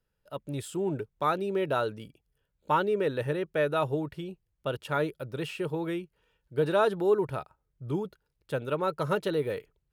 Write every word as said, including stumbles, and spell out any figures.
अपनी सूंड पानी में डाल दी, पानी में लहरें पैदा हो उठीं, परछाईं अदृश्य हो गई, गजराज बोल उठा, दूत, चन्द्रमा कहाँ चले गए